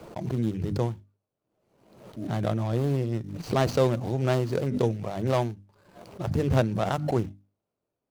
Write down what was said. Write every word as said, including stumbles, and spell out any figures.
họ không nhìn thấy tôi. Ai đó nói slide show ngày hôm nay giữa anh Tùng và anh Long là thiên thần và ác quỷ.